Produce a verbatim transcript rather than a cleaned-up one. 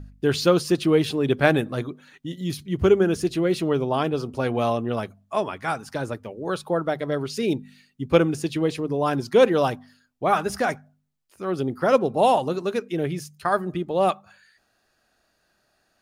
they're so situationally dependent. Like you, you, you put them in a situation where the line doesn't play well and you're like, oh my God, this guy's like the worst quarterback I've ever seen. You put him in a situation where the line is good. You're like, wow, this guy throws an incredible ball. Look at, look at, you know, he's carving people up.